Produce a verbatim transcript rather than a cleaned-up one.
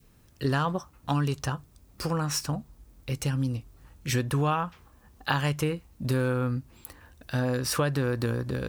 L'arbre, en l'état, pour l'instant, est terminé. Je dois arrêter de, euh, soit de, de, de,